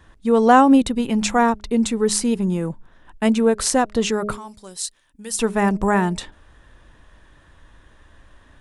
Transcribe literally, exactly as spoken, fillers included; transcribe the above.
You allow me to be entrapped into receiving you, and you accept as your accomplice Mister Van Brandt.